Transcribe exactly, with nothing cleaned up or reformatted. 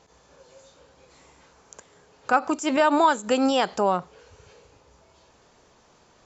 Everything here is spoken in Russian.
как у тебя мозга нету